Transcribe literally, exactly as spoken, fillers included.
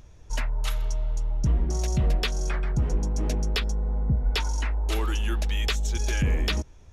Order your beats today.